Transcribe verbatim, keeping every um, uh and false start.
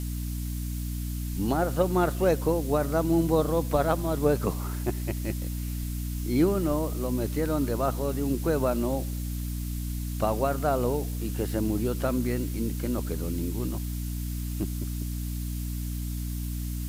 Marzo, Marzueco, guardamos un borro para Marruecos. Y uno lo metieron debajo de un cuévano para guardarlo y que se murió también y que no quedó ninguno.